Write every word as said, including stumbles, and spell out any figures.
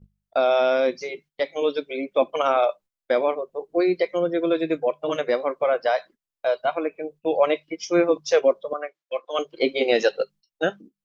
আহ, যে টেকনোলজি গুলি তখন আহ, ব্যবহার হতো, ওই টেকনোলজি গুলো যদি বর্তমানে ব্যবহার করা যায়, আহ, তাহলে কিন্তু অনেক কিছুই হচ্ছে বর্তমানে বর্তমানকে এগিয়ে নিয়ে যেত না?